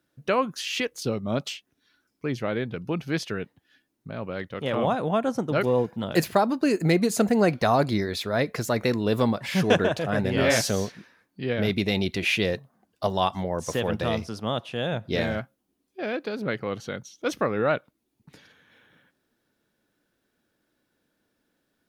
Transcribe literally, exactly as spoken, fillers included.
dogs shit so much, please write into Bunt Vista at mailbag dot com. Yeah, why why doesn't the nope. world know? It's probably, maybe it's something like dog years, right? Because like they live a much shorter time than yes. us, so yeah. maybe they need to shit a lot more before Seven they... Seven times as much, yeah. yeah. Yeah, yeah, it does make a lot of sense. That's probably right.